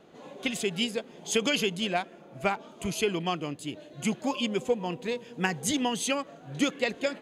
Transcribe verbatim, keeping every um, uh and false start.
qu'ils se disent, ce que je dis là va toucher le monde entier. Du coup, il me faut montrer ma dimension de quelqu'un